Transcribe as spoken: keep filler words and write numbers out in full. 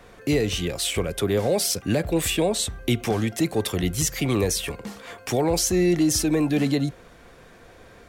et agir sur la tolérance, la confiance et pour lutter contre les discriminations. Pour lancer les semaines de l'égalité,